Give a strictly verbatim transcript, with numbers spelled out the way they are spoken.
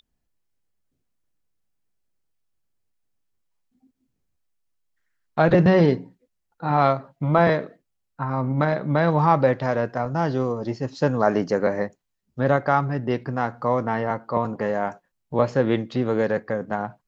अरे नहीं। आ, मैं हाँ मैं मैं वहाँ बैठा रहता हूँ ना, जो रिसेप्शन वाली जगह है। मेरा काम है देखना कौन आया कौन गया, वह सब एंट्री वगैरह करना।